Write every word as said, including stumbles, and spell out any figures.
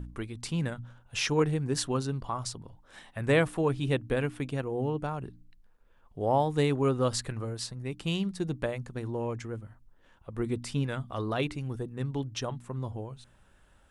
Brigatina assured him this was impossible, and therefore he had better forget all about it. While they were thus conversing, they came to the bank of a large river. Abrigatina, alighting with a nimble jump from the horse,